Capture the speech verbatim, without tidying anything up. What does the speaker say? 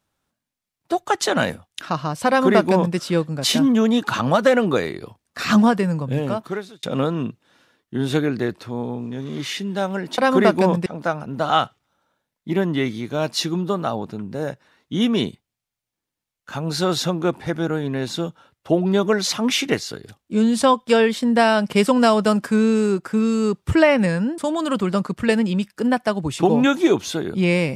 똑같잖아요. 하하, 사람은 바뀌었는데 지역은 같다. 친윤이 강화되는 거예요. 강화되는 겁니까? 네, 그래서 저는 윤석열 대통령이 신당을 그리고 창당한다. 이런 얘기가 지금도 나오던데 이미 강서 선거 패배로 인해서 동력을 상실했어요. 윤석열 신당 계속 나오던 그, 그 플랜은, 소문으로 돌던 그 플랜은 이미 끝났다고 보시고. 동력이 없어요. 예.